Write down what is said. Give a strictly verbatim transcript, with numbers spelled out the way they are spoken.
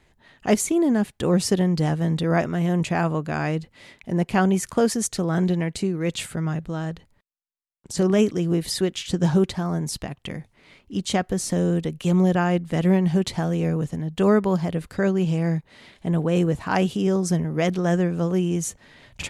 I've seen enough Dorset and Devon to write my own travel guide, and the counties closest to London are too rich for my blood. So lately we've switched to the hotel inspector. Each episode, a gimlet-eyed veteran hotelier with an adorable head of curly hair and a way with high heels and a red leather valise